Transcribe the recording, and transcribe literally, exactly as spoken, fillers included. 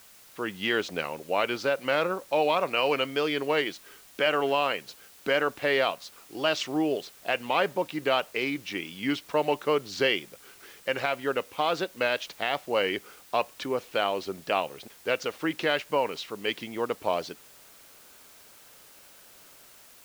for years now. And why does that matter? Oh, I don't know, in a million ways. Better lines, better payouts, less rules. At my bookie dot a g, use promo code ZABE and have your deposit matched halfway up to one thousand dollars. That's a free cash bonus for making your deposit.